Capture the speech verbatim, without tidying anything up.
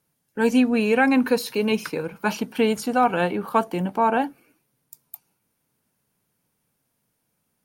Roedd hi wir angen cysgu neithiwr, felly pryd sydd orau i'w chodi yn y bore?